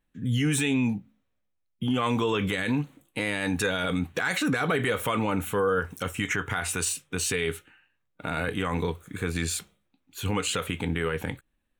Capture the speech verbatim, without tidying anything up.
using Yongle again. And um, actually, that might be a fun one for a future Pass This the Save, uh, Yongle, because he's so much stuff he can do, I think.